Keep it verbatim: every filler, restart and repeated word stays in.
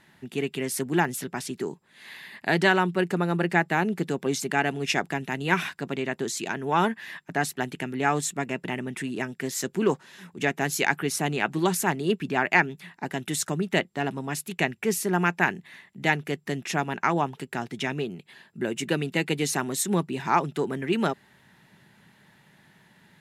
kira-kira sebulan selepas itu. Dalam perkembangan berkaitan, Ketua Polis Negara mengucapkan tahniah kepada Datuk Seri Anwar atas pelantikan beliau sebagai Perdana Menteri yang ke sepuluh. Ujar Tan Sri Akris Sani Abdullah Sani, P D R M, akan terus komited dalam memastikan keselamatan dan ketenteraman awam kekal terjamin. Beliau juga minta kerjasama semua pihak untuk menerima